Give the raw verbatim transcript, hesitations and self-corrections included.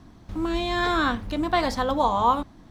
ทำไมอ่ะแกไม่ไปกับฉันแล้วหรอ